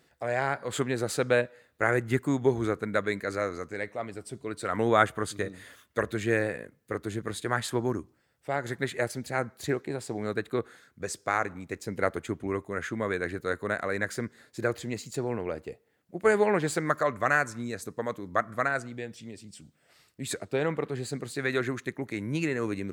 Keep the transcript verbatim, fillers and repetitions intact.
Ale já osobně za sebe právě děkuju Bohu za ten dubbing a za, za ty reklamy, za cokoliv, co namlouváš prostě, mm. protože, protože prostě máš svobodu. Fakt řekneš, já jsem třeba tři roky za sebou měl teďko bez pár dní, teď jsem teda točil půl roku na Šumavě, takže to jako ne, ale jinak jsem si dal tři měsíce volnou v létě. Úplně volno, že jsem makal dvanáct dní, já si to pamatuju, dvanáct dní během tří měsíců. Víš co, a to jenom proto, že jsem prostě věděl, že už ty kluky nikdy neuvidím